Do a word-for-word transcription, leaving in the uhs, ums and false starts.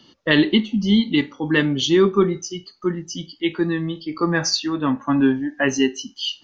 Elle étudie les problèmes géopolitiques, politiques, économiques et commerciaux d'un point de vue asiatique.